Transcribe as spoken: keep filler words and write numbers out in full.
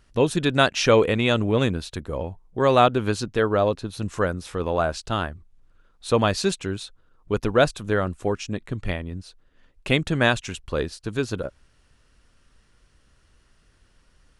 Those who did not show any unwillingness to go were allowed to visit their relatives and friends for the last time. So my sisters, with the rest of their unfortunate companions, came to Master's place to visit us.